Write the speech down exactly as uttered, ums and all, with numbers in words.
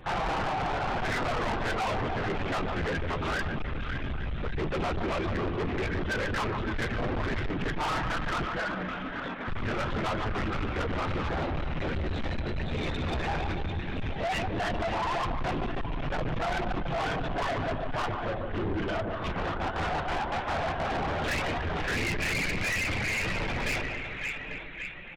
der Aufruf für die ganze Welt verbreitet. Das internationale Jugendkomitee der Kampf der terroristischen Gefahr erkannt werden. Der nationale Politik der Wasserform.